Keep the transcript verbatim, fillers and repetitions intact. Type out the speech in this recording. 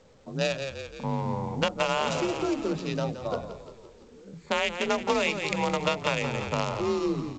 ね。うん。だから、教えといてほしい、なんか。最初の頃、生き物係のさ、うん、